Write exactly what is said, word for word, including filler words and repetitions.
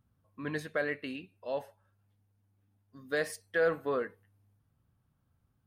Municipality of Westerwoude.